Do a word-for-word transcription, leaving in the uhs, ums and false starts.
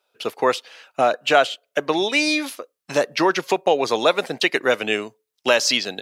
Of course, uh, Josh, I believe that Georgia football was eleventh in ticket revenue last season.